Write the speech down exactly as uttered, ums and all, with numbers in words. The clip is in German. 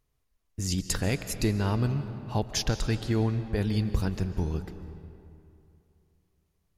Sie trägt den Namen Hauptstadtregion Berlin-Brandenburg.